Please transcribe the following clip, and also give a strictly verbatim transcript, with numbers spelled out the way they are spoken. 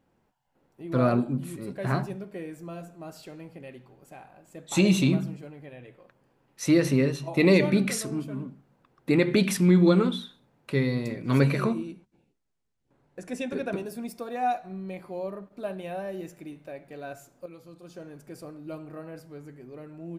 Pero, Igual, al- Jujutsu f- Kaisen ajá. siento que es más, más shonen genérico. O sea, se Sí, parece más a sí, un shonen genérico. sí, así es. O un Tiene shonen, pero pics, no un shonen. mm, tiene pics muy buenos que no me quejo. Sí, es que siento que Pe- pe- también es una historia mejor planeada y escrita que las, o los otros shonens que son long runners, pues de que duran